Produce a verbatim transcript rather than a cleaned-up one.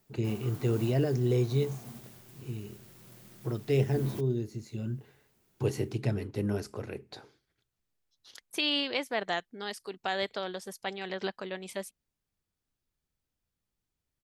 que en teoría las leyes eh, protejan su decisión, pues éticamente no es correcto. Sí, es verdad, no es culpa de todos los españoles la colonización.